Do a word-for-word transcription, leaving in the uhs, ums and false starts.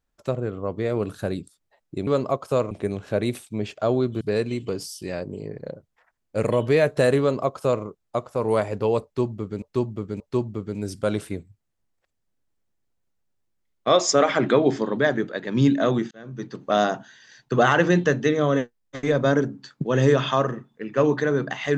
اكتر الربيع والخريف. يمكن اكتر، يمكن الخريف مش قوي ببالي، بس يعني الربيع تقريبا اكتر اكتر واحد، هو التوب بن توب بن توب بالنسبه لي فيهم. اه الصراحة الجو في الربيع بيبقى جميل قوي، فاهم؟ بتبقى تبقى عارف انت الدنيا، ولا هي برد ولا هي حر، الجو كده بيبقى حلو.